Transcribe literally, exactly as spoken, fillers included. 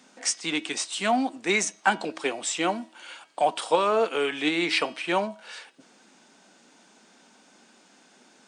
Il est question des incompréhensions entre les champions